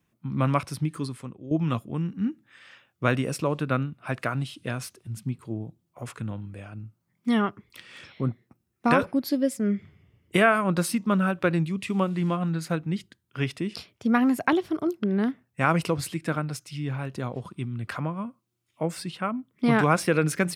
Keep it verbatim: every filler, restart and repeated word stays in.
man macht das Mikro so von oben nach unten, weil die S-Laute dann halt gar nicht erst ins Mikro aufgenommen werden. Ja. Und war da, auch gut zu wissen. Ja, und das sieht man halt bei den YouTubern, die machen das halt nicht richtig. Die machen das alle von unten, ne? Ja, aber ich glaube, es liegt daran, dass die halt ja auch eben eine Kamera auf sich haben. Ja. Und du hast ja dann das ganze